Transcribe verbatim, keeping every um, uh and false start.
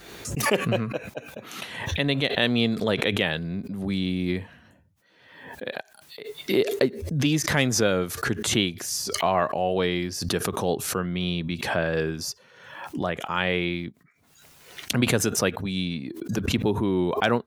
mm-hmm. And again, I mean, like, again, we, it, it, these kinds of critiques are always difficult for me because like I, because it's like we, the people who I don't,